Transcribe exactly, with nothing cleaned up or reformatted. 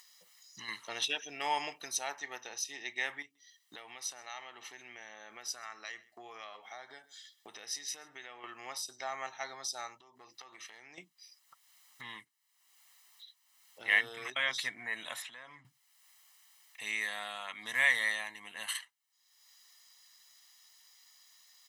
إمم، أنا شايف إن هو ممكن ساعات يبقى تأثير إيجابي لو مثلًا عملوا فيلم آه، مثلًا عن لعيب كورة أو حاجة، وتأثير سلبي لو الممثل ده عمل حاجة مثلًا عن دور بلطجي، فاهمني؟ إمم. يعني أنت من آآ أنت رأيك ش إن الأفلام هي مراية يعني من الآخر.